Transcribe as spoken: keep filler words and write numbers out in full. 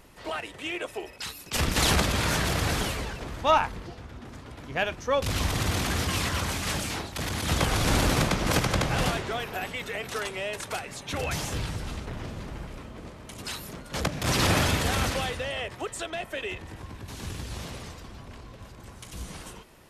Bloody beautiful! Fuck! You had a trophy. Allied drone package entering airspace. Choice. Halfway there. Put some effort in.